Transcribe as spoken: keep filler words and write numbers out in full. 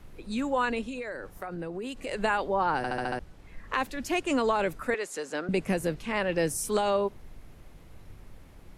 you want to hear from the week that was. After taking a lot of criticism because of Canada's slow